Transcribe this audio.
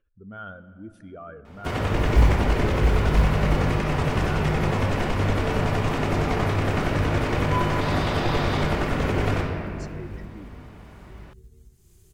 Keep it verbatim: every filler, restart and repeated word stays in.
The man with the Iron Man.